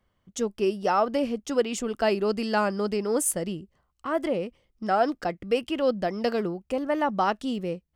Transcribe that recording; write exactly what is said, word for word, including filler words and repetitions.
ವೆಚ್ಚಕ್ಕೆ ಯಾವ್ದೇ ಹೆಚ್ಚುವರಿ ಶುಲ್ಕ ಇರೋದಿಲ್ಲ ಅನ್ನೋದೇನೋ ಸರಿ, ಆದ್ರೆ ನಾನ್ ಕಟ್ಬೇಕಿರೋ ದಂಡಗಳು ಕೆಲ್ವೆಲ್ಲ ಬಾಕಿ ಇವೆ.